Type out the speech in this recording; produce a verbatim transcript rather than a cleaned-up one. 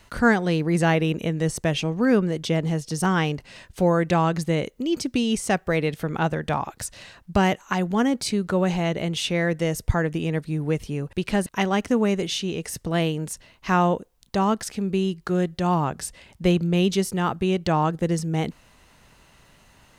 currently residing in this special room that Jen has designed for dogs that need to be separated from other dogs. But I wanted to go ahead and share this part of the interview with you because I like the way that she explains how dogs can be good dogs. They may just not be a dog that is meant